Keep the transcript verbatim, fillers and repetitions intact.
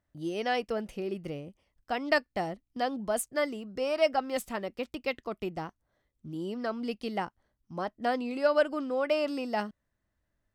ಏನಾಯ್ತು ಅಂತ್ ಹೇಳಿದ್ರೆ, ಕಂಡಕ್ಟರ್ ನಂಗ್ ಬಸ್ನಲ್ಲಿ ಬೇರೆ ಗಮ್ಯಸ್ಥಾನಕ್ಕೆ ಟಿಕೆಟ್ ಕೊಟ್ಟಿದ್ದ. ನೀವ್ ನಂಬ್ಲಿಕ್ಕಿಲ್ಲ, ಮತ್ ನಾನ್ ಇಳ್ಯೋವರ್ಗೂ ನೋಡೇ ಇರ್ಲಿಲ್ಲ!